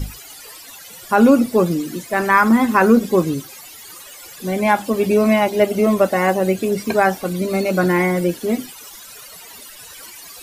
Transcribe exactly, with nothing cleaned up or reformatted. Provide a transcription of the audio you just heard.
हलूद गोभी, इसका नाम है हलूद गोभी। मैंने आपको वीडियो में अगले वीडियो में बताया था, देखिए उसी बार सब्जी मैंने बनाया है। देखिए